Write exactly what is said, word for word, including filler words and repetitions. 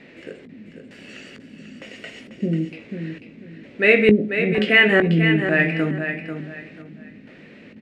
Maybe maybe it can have an impact on